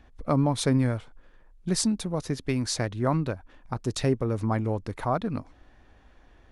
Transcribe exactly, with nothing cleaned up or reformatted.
uh, Monseigneur, listen to what is being said yonder, at the table of my lord the Cardinal."